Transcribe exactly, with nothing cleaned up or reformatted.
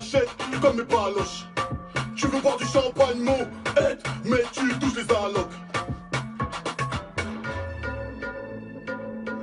Comme mes paloches. Tu veux boire du champagne, mon aide, mais tu touches les allocs.